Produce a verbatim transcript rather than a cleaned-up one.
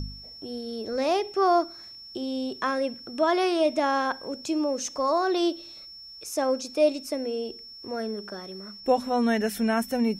i lepo, i, ali bolje je da učimo u školi sa učiteljicom i mojim drugarima. Pohvalno je da su nastavnici